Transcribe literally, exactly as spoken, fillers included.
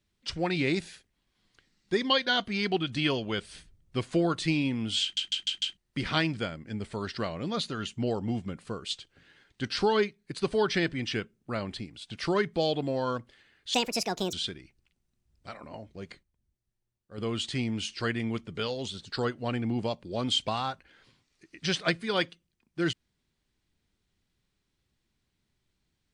twenty-eighth, they might not be able to deal with the four teams behind them in the first round, unless there's more movement first. Detroit, it's the four championship round teams. Detroit, Baltimore, San Francisco, Kansas City. I don't know, like, are those teams trading with the Bills? Is Detroit wanting to move up one spot? Just, I feel like there's